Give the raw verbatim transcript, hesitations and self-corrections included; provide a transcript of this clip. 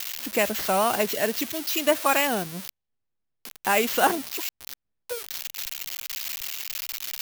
Que era só... Era tipo um Tinder coreano. Aí só...